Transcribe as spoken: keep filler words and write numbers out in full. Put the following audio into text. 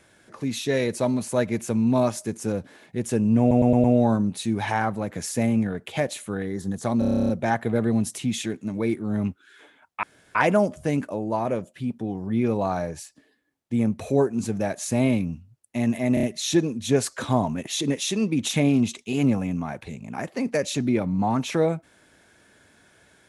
cliche. It's almost like it's a must. It's a it's a norm to have like a saying or a catchphrase, and it's on the back of everyone's t-shirt in the weight room. I, I don't think a lot of people realize the importance of that saying, and and it shouldn't just come. It shouldn't it shouldn't be changed annually, in my opinion. I think that should be a mantra